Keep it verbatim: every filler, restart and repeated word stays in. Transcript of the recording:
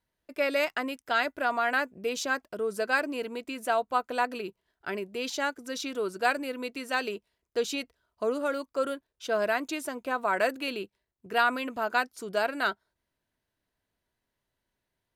केले आनी कांय प्रमाणांत देशांत रोजगार निर्मिती जावपाक लागली आनी देशांक जशी रोजगार निर्मिती जाली तशींत हळू हळू करून शहरांची संख्या वाडत गेली ग्रामीण भागांत सुदारणा